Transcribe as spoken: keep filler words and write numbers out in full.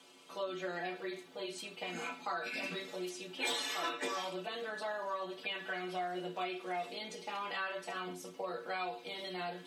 closure, every place you can park, every place you can't park, where all the vendors are, where all the campgrounds are, the bike route into town, out of town, support route, in and out of